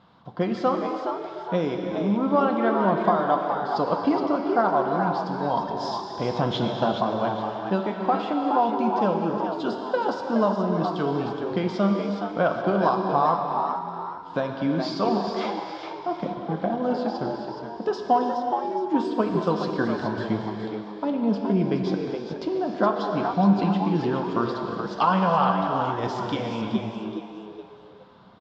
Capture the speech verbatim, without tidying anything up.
Okay, Sony? Hey, we want to get everyone fired up, so appeal to the crowd at least once. Pay attention to that, by the way. You'll get questions about detailed rules. Just ask the lovely Mister Lee, okay, son? Well, good luck, Pop. Thank you so much. Okay, your battle is yours. At this point, you just wait until security comes to you. Fighting is pretty basic. The team that drops the opponent's H P to zero first wins. I know how to play this game.